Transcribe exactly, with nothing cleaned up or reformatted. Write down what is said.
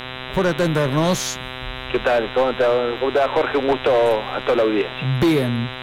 por atendernos. ¿Qué tal? ¿Cómo te, cómo te va, Jorge? Un gusto a toda la audiencia. Bien.